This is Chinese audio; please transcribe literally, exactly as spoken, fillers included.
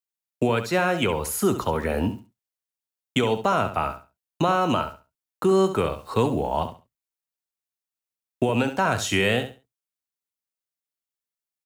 我家有四口人，有爸爸妈妈、哥哥和我。我们大学